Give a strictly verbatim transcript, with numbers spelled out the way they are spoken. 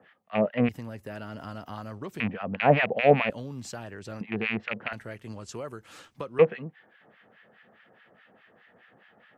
uh, anything like that on on a, on a roofing job. And I have all my own siders. I don't use any subcontracting whatsoever. But roofing,